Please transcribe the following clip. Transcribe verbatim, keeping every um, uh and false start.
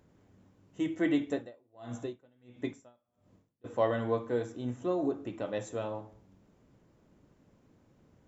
He predicted that once the economy picks up, the foreign workers inflow would pick up as well.